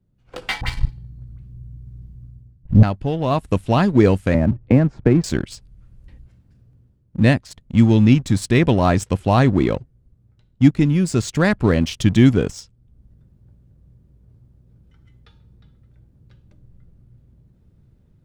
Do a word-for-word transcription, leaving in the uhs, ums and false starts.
Now pull off the flywheel fan and spacers. Next, you will need to stabilize the flywheel. You can use a strap wrench to do this.